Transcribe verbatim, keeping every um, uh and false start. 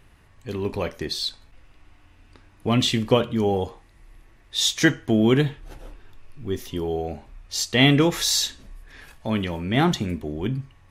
it'll look like this. Once you've got your strip board with your standoffs on your mounting board,